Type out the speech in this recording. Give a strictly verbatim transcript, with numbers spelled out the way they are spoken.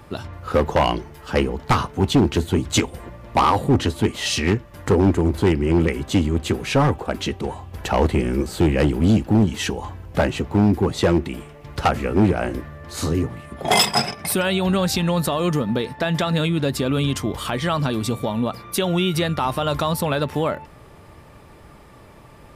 了。何况还有大不敬之罪九，跋扈之罪十，种种罪名累计有九十二款之多。朝廷虽然有议功一说，但是功过相抵，他仍然死有余辜。虽然雍正心中早有准备，但张廷玉的结论一出，还是让他有些慌乱，竟无意间打翻了刚送来的普洱。